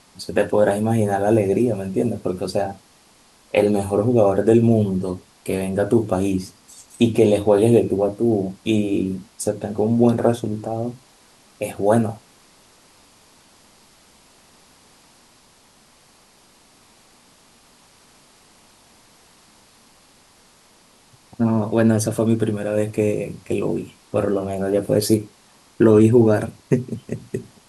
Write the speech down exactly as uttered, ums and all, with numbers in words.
Entonces te podrás imaginar la alegría, ¿me entiendes? Porque, o sea, el mejor jugador del mundo que venga a tu país y que le juegues de tú a tú y se tenga un buen resultado, es bueno. No, bueno, esa fue mi primera vez que, que lo vi, por lo menos ya puedo decir, lo vi jugar.